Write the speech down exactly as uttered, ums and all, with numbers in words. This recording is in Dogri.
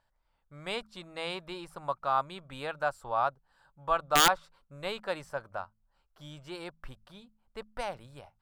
में चेन्नई दी इस मकामी बियर दा सोआद बर्दाश्त नेईं करी सकदा की जे एह् फिक्की ते भैड़ी ऐ।